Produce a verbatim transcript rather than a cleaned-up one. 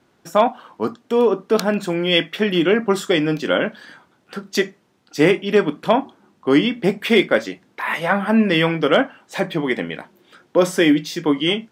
그래서 어떠어떠한 종류의 편리를 볼 수가 있는지를 특집 제일 회부터 거의 백 회까지 다양한 내용들을 살펴보게 됩니다. 버스의 위치 보기,